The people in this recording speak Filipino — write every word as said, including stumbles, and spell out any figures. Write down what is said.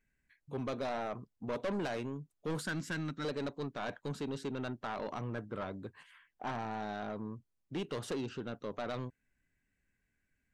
Kumbaga, bottom line, kung saan-saan na talaga napunta at kung sino-sino ng tao ang na-drag um, dito sa issue na to. Parang